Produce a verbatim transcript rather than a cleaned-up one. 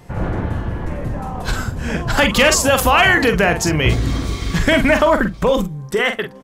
I guess the fire did that to me. Now we're both dead.